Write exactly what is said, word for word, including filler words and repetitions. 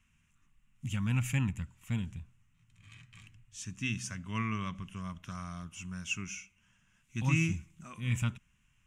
Για μένα φαίνεται, φαίνεται. Σε τι, στα γκολ από, το, από τα, τους μεσούς? Γιατί... Όχι, ε, θα,